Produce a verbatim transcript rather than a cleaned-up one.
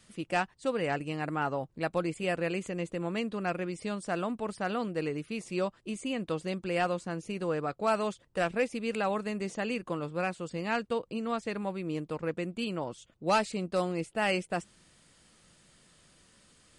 sobre alguien armado. La policía realiza en este momento una revisión salón por salón del edificio y cientos de empleados han sido evacuados tras recibir la orden de salir con los brazos en alto y no hacer movimientos repentinos. Washington está esta